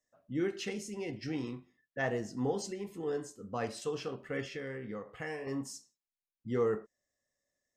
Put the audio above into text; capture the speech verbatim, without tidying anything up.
You're chasing a dream that is mostly influenced by social pressure, your parents, your